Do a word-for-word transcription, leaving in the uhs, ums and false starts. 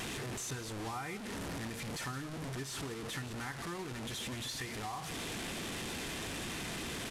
It says wide, and if you turn this way, it turns macro, and then just you just take it off.